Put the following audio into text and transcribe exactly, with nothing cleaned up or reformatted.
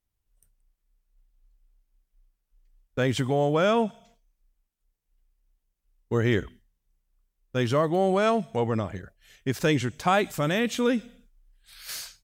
Things are going well, we're here. Things aren't going well, well, we're not here. If things are tight financially,